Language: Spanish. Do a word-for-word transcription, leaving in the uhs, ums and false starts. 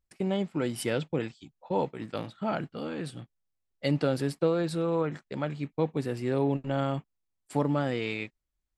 que nada influenciados por el hip hop, el dancehall, todo eso. Entonces, todo eso, el tema del hip hop, pues ha sido una forma de